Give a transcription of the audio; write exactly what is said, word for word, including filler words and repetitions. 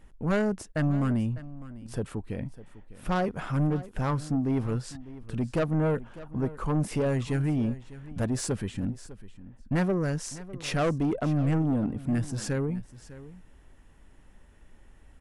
Words and money, said Fouquet. Five hundred thousand livres to the governor of the Conciergerie, that is sufficient. Nevertheless, it shall be a million if necessary.